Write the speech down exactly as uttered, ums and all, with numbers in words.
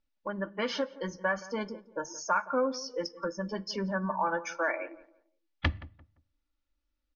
When the bishop is vested, the sakos is presented to him on a tray.